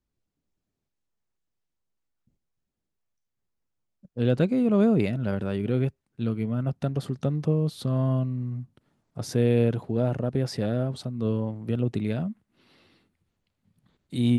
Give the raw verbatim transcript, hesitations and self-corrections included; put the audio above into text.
El ataque yo lo veo bien, la verdad. Yo creo que lo que más nos están resultando son hacer jugadas rápidas hacia A usando bien la utilidad.